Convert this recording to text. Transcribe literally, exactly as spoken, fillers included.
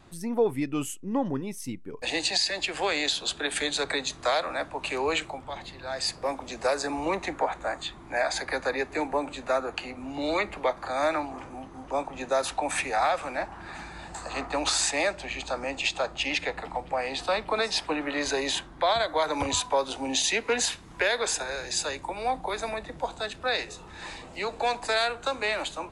desenvolvidos no município. A gente incentivou isso, os prefeitos acreditaram, né, porque hoje compartilhar esse banco de dados é muito importante, né? A Secretaria tem um banco de dados aqui muito bacana, um, um banco de dados confiável, né? A gente tem um centro justamente de estatística que acompanha isso. Então, aí, quando a gente disponibiliza isso para a Guarda Municipal dos municípios, eles pegam essa, isso aí como uma coisa muito importante para eles. E o contrário também, nós estamos